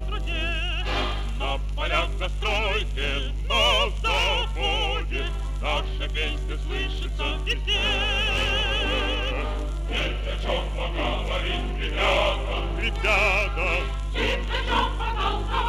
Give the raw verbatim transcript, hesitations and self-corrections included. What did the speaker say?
На полях застройте, на заводе наша песня слышится везде. Светлячок поговорит, ребята, ребята. Светлячок